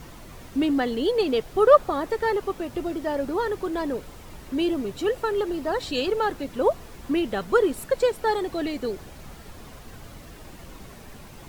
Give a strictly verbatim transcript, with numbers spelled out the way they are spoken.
మిమ్మల్ని నేనెప్పుడూ పాతకాలపు పెట్టుబడిదారుడు అనుకున్నాను. మీరు మ్యూచువల్ ఫండ్ల మీద షేర్ మార్కెట్లో మీ డబ్బు రిస్క్ చేస్తారనుకోలేదు.